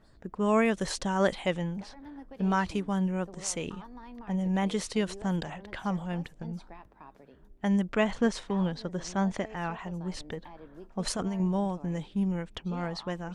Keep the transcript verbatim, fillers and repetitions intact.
the glory of the starlit heavens, the mighty wonder of the sea, and the majesty of thunder had come home to them, and the breathless fullness of the sunset hour had whispered of something more than the humour of tomorrow's weather.